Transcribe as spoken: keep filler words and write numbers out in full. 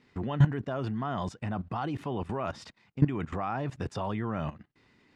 one hundred thousand miles and a body full of rust into a drive that's all your own.